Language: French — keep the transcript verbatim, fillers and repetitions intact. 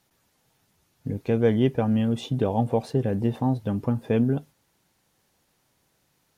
Le cavalier permet aussi de renforcer la défense d'un point faible.